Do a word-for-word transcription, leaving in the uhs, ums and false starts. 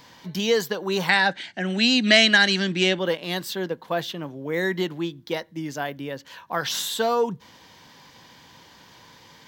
ideas that we have, and we may not even be able to answer the question of where did we get these ideas, are so